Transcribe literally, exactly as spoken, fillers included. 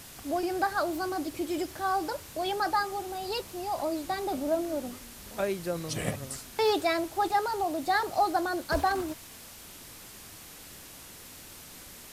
Boyum daha uzamadı, küçücük kaldım. Boyumadan vurmaya yetmiyor, o yüzden de vuramıyorum. Ay canım. Büyüyeceğim, kocaman olacağım, o zaman adam